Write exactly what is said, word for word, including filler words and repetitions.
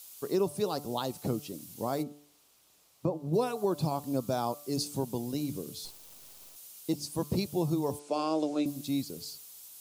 it'll feel like life coaching, right? But what we're talking about is for believers. It's for people who are following Jesus.